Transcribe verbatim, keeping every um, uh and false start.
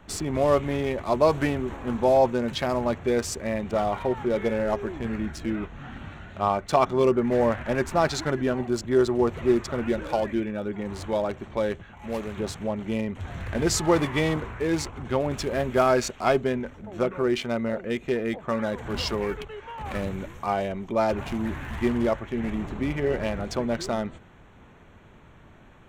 see more of me. I love being involved in a channel like this, and uh, hopefully I'll get an opportunity to uh, talk a little bit more. And it's not just going to be on this Gears of War three, it's going to be on Call of Duty and other games as well. I like to play more than just one game. And this is where the game is going to end, guys. I've been the Croatian Nightmare, aka Cronite for short, and I am glad that you gave me the opportunity to be here. And until next time,